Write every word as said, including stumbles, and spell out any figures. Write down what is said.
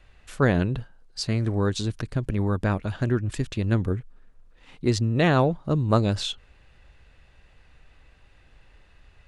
friend, saying the words as if the company were about a hundred and fifty in number, is now among us.